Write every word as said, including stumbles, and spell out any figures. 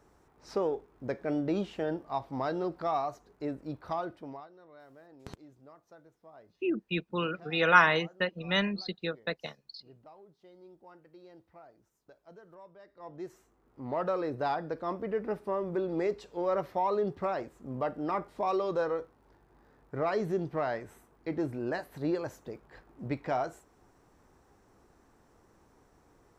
So the condition of marginal cost is equal to marginal revenue is not satisfied. Few people realize the immensity of vacancy without changing quantity and price. The other drawback of this model is that the competitor firm will match over a fall in price but not follow the rise in price. It is less realistic because